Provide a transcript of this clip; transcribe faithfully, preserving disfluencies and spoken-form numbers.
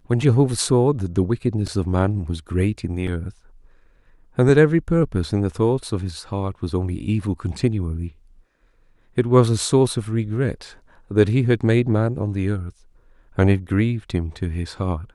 when Jehovah saw that the wickedness of man was great in the earth, and that every purpose in the thoughts of his heart was only evil continually, it was a source of regret that he had made man on the earth, and it grieved him to his heart.